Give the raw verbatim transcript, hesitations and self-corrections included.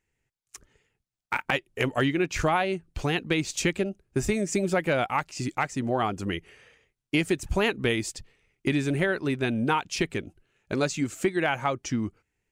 I, I are you going to try plant-based chicken? The thing seems like a oxy, oxymoron to me. If it's plant-based, it is inherently then not chicken, unless you've figured out how to